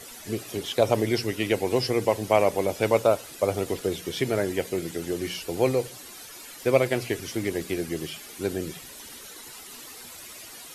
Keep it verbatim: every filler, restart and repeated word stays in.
Φυσικά θα μιλήσουμε και για ποδόσφαιρο. Υπάρχουν πάρα πολλά θέματα. Παναθηναϊκός παίζει και σήμερα, γι' αυτό είναι και ο Διονύσης στο Βόλο. Δεν παρακάνεις και Χριστούγεννα, κύριε Διονύση. Δεν είναι.